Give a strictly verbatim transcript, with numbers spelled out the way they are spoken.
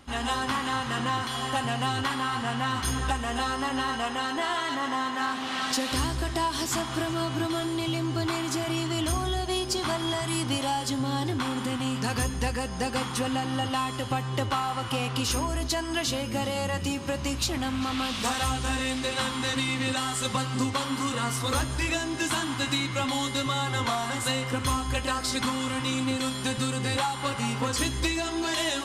जटाकटाह सभ्रम भ्रमन्निलिम्ब निर्जरी विलोल वीचि वल्लरी विराजमान मूर्धनि धगद् धगद् धगज्ज्वलल्ललाट पट्ट पावके किशोर चन्द्रशेखरे रति प्रतीक्षणं मम धराधरेन्द्र नन्दिनी विलास बन्धु बन्धुरा स्वरद्दिगन्त सन्तति प्रमोदमान मानसे कृपा कटाक्ष धोरणी निरुद्ध दुर्धरापति क्वचित् दिगम्बरे